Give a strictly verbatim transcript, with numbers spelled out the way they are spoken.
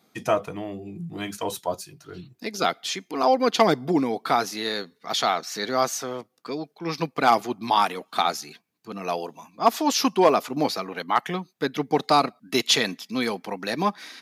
citate, nu, nu existau spații între ele. Exact. Și până la urmă cea mai bună ocazie, așa, serioasă, că Cluj nu prea a avut mari ocazii până la urmă. A fost șutul ăla frumos al lui Remaclă, pentru portar decent nu e o problemă,